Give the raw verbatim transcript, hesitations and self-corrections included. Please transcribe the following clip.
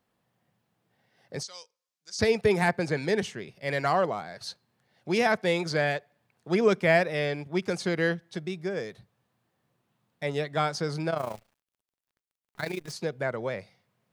And so the same thing happens in ministry and in our lives. We have things that we look at and we consider to be good. And yet God says, no, I need to snip that away.